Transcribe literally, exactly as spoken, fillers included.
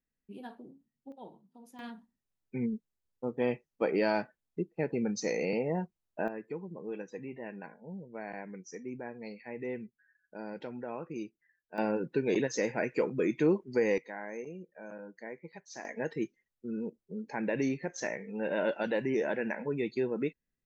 nghĩ là cũng cũng ổn, không sao. Ừ. Ok. Vậy à, tiếp theo thì mình sẽ à, chốt với mọi người là sẽ đi Đà Nẵng và mình sẽ đi ba ngày hai đêm. Ờ, trong đó thì ờ, tôi nghĩ là sẽ phải chuẩn bị trước về cái ờ, cái cái khách sạn đó thì ừ, Thành đã đi khách sạn ở, ở đã đi ở Đà Nẵng bao giờ chưa và biết